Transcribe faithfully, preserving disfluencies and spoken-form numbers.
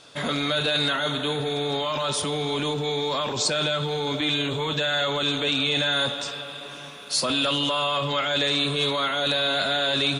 محمدًا عبده ورسوله أرسله بالهدى والبينات، صلى الله عليه وعلى آله